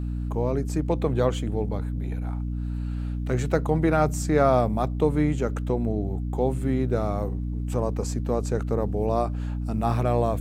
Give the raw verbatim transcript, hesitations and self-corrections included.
koalícii, potom v ďalších voľbách vyhrá. Takže tá kombinácia Matovič a k tomu COVID a celá tá situácia, ktorá bola, nahrala